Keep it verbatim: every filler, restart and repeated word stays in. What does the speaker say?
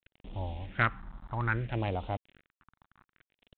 อ๋อครับเท่านั้นทำไมเหรอครับ